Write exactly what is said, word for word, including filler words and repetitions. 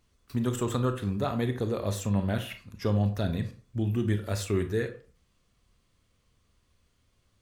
bin dokuz yüz doksan dört yılında Amerikalı astronomer Joe Montani bulduğu bir asteroide